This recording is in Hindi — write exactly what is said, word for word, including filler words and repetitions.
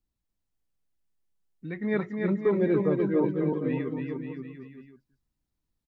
लेकिन यार लेकिन यार स्किन तो मेरे हिसाब से ऑप्शन नहीं होती।